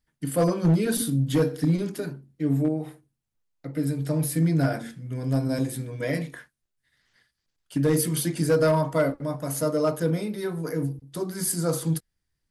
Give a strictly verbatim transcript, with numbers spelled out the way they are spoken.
E falando nisso, dia trinta eu vou apresentar um seminário no- na análise numérica, que daí se você quiser dar uma, pa- uma passada lá também, eu, eu- todos esses assuntos